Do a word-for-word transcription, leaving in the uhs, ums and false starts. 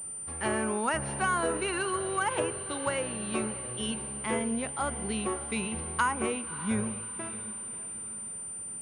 And west of you, I hate the way you eat and your ugly feet. I hate you.